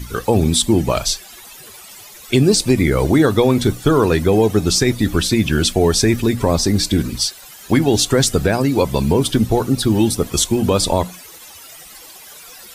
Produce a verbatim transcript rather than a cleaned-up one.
their own school bus. In this video, we are going to thoroughly go over the safety procedures for safely crossing students. We will stress the value of the most important tools that the school bus offers.